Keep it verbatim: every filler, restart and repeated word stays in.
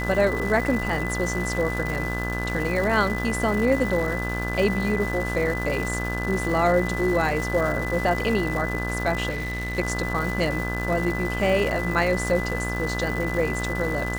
but a recompense was in store for him. Turning around, he saw near the door a beautiful fair face, whose large blue eyes were, without any marked expression, fixed upon him, while the bouquet of myosotis was gently raised to her lips.